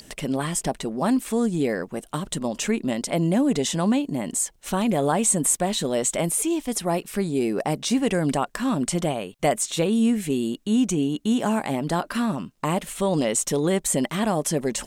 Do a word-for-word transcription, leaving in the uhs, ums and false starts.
can last up to one full year with optimal treatment and no additional maintenance. Find a licensed specialist and see if it's right for you at Juvederm dot com today. That's J U V E D E R M dot com. Add fullness to lips in adults over